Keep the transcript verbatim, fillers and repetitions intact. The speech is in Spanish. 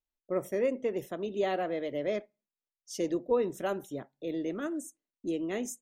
Procedente de familia árabe bereber, se educó en Francia, en Le Mans y en Aix